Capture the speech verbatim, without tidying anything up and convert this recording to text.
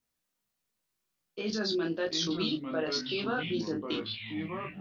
És esmentat sovint per Esteve Bizantí.